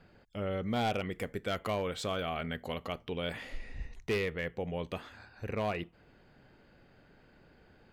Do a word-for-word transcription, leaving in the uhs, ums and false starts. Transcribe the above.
öö, määrä, mikä pitää kaudessa ajaa ennen kuin alkaa tulee T V-pomolta raip.